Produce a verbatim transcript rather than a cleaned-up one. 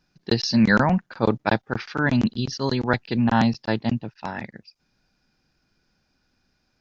this in your own code by preferring easily recognized identifiers.